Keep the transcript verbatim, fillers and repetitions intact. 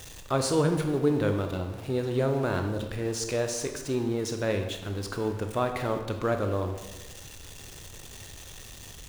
I saw him from the window, madame. He is a young man that appears scarce sixteen years of age, and is called the Viscount de Bragelonne.